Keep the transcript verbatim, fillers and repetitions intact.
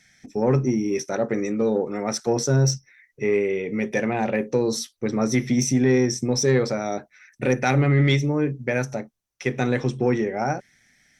confort y estar aprendiendo nuevas cosas, eh, meterme a retos pues más difíciles, no sé, o sea, retarme a mí mismo, ver hasta qué tan lejos puedo llegar